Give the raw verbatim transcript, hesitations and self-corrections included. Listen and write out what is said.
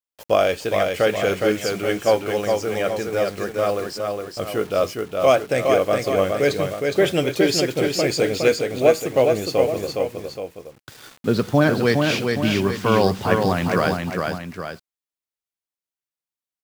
by setting by up trade show booths and doing cold calling and sending out ten thousand direct mailers. I'm sure it does. Sure it does. All right, thank you. I've answered my question. Question number two, six minutes, twenty seconds left. What's the problem you solve for them? There's a point at which the referral pipeline dries.